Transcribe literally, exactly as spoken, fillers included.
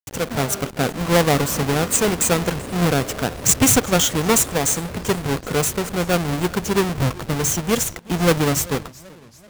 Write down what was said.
транспорта, глава Росавиации Александр Муратько. В список вошли Москва, Санкт-Петербург, Ростов-на-Дону, Екатеринбург, Новосибирск и Владивосток.